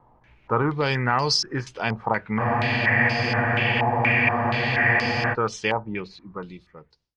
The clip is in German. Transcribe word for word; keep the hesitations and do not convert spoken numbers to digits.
Darüber hinaus ist ein Fragment aus Servius überliefert.